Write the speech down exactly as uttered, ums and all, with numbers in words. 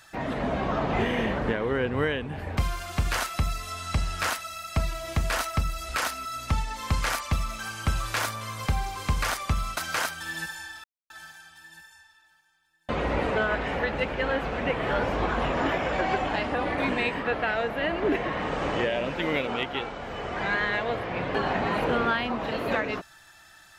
Yeah, we're in, we're in. Ridiculous, ridiculous line. I hope we make the thousand. Yeah, I don't think we're gonna make it. Uh, we'll see. The line just started.